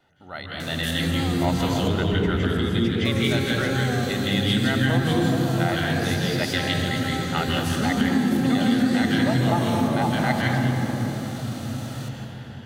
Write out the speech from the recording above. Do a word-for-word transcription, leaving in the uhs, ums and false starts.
Right, and then if you also upload a picture of food that you ate that trip in the Instagram post, that is a second entry contest. Action. Yes, action. Action.